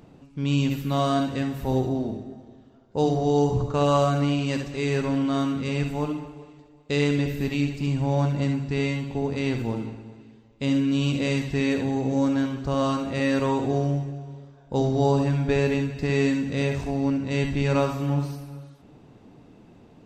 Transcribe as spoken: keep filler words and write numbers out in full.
mifnan enfou o kaniyet eronan evol e mefriti hon entenko evol enni ete o onentan ero o o hemberinten echun epirazmus